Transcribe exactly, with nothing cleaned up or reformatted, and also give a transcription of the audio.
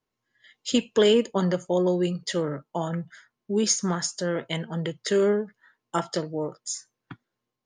He played on the following tour, on "Wishmaster" and on the tour afterwards.